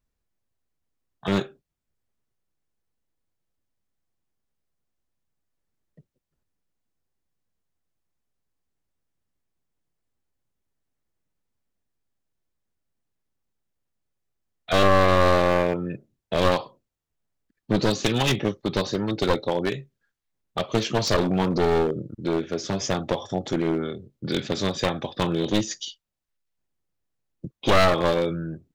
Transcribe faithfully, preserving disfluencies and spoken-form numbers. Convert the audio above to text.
Ouais. Euh, alors, potentiellement, ils peuvent potentiellement te l'accorder. Après, je pense que ça augmente de, de façon assez importante le, de façon assez importante le risque, car euh,